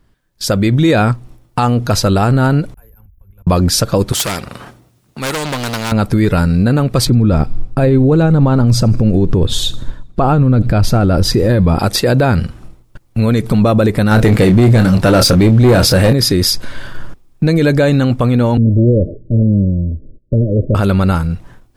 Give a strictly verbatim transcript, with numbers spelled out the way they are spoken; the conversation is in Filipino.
Sa Biblia, ang kasalanan ay ang paglabag sa kautusan. Mayroong mga nangangatwiran na nang pasimula ay wala naman ang sampung utos. Paano nagkasala si Eva at si Adan? Ngunit kung babalikan natin, kaibigan, ang tala sa Biblia sa Genesis, nang ilagay ng Panginoong Diyos ang panghalamanan